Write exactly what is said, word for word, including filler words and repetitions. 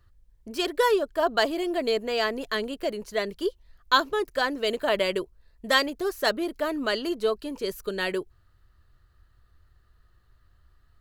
జిర్గా యొక్క బహిరంగ నిర్ణయాన్ని అంగీకరించడానికి అహ్మద్ ఖాన్ వెనుకాడాడు, దానితో సబీర్ ఖాన్ మళ్లీ జోక్యం చేసుకున్నాడు.